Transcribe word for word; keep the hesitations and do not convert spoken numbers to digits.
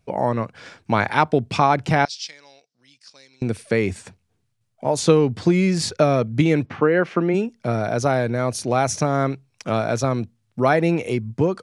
on my Apple Podcast channel, Reclaiming the Faith. Also, please uh, be in prayer for me. Uh, as I announced last time, uh, as I'm writing a book